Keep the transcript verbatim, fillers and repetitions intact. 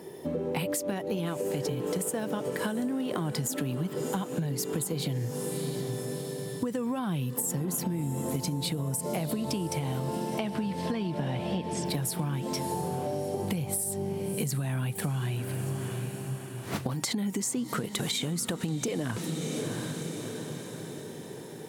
Expertly outfitted to serve up culinary artistry with utmost precision. With a ride so smooth that ensures every detail, every flavour hits just right. This is where I thrive. Want to know the secret to a show-stopping dinner?